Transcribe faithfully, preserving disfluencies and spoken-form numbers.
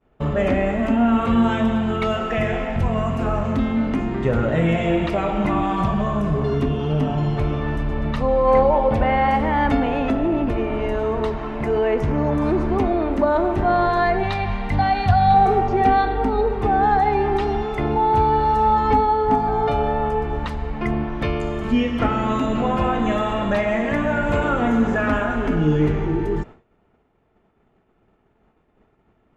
Bé anh mưa kém khó khăn, chờ em khắp ngõ đường. Cô bé mỹ miều cười rung rung bờ vai, tay ôm trắng vành môi. Chiếc tàu mõ nhỏ bé anh ra người